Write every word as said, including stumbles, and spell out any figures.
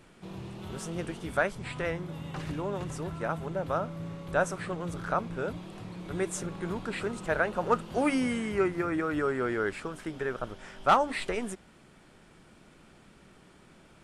Wir müssen hier durch die weichen Stellen, Pylone und so. Ja, wunderbar. Da ist auch schon unsere Rampe. Wenn wir jetzt hier mit genug Geschwindigkeit reinkommen und... Ui, ui, ui, ui, ui, ui, schon fliegen wir die Rampe. Warum stellen sie...